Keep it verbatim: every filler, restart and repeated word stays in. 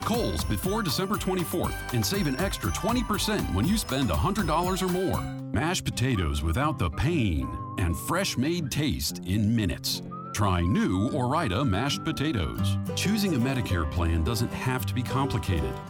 Kohl's before December twenty-fourth and save an extra twenty percent when you spend one hundred dollars or more. Mashed potatoes without the pain and fresh-made taste in minutes. Try new Ore-Ida mashed potatoes. Choosing a Medicare plan doesn't have to be complicated.